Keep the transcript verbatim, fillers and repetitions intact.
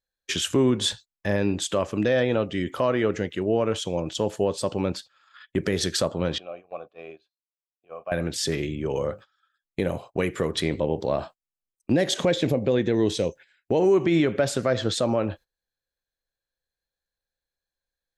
foods and start from there. You know, do your cardio, drink your water, so on and so forth. Supplements, your basic supplements, you know, your one a days, your vitamin C, your, you know, whey protein, blah, blah, blah. Next question from Billy DeRusso. What would be your best advice for someone